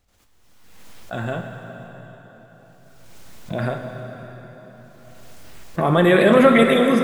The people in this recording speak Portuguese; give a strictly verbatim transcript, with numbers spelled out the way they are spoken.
Aham, aham. Ah, maneiro. Eu não joguei nenhum dos